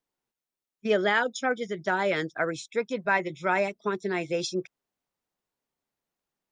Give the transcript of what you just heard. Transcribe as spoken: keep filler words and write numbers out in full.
The allowed charges of dyons are restricted by the Dirac quantization.